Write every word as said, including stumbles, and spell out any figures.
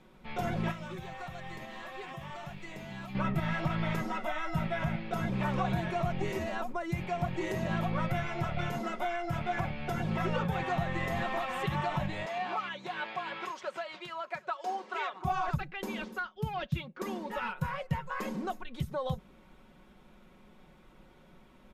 В моей голове, в моей голове, во всей голове. Моя подружка заявила как-то утром: это, конечно, очень круто. Давай, давай. Напрягись на лоб.